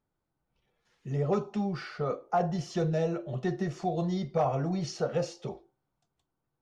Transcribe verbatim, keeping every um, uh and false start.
Les retouches additionnelles ont été fournies par Luis Resto.